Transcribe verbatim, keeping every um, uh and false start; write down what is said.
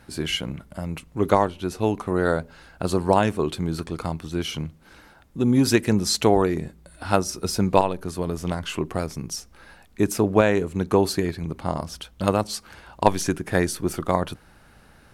musician and regarded his whole career as a rival to musical composition. The music in the story has a symbolic as well as an actual presence. It's a way of negotiating the past. Now that's obviously the case with regard to